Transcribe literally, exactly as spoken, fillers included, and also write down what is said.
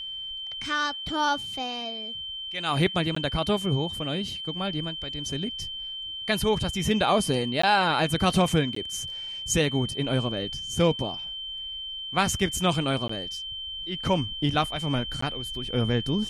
Kartoffel. Genau, hebt mal jemand der Kartoffel hoch von euch. Guck mal, jemand, bei dem sie liegt. Ganz hoch, dass die Hände aussehen. Ja, also Kartoffeln gibt's. Sehr gut in eurer Welt. Super. Was gibt's noch in eurer Welt? Ich komm, ich laufe einfach mal geradeaus durch eure Welt durch.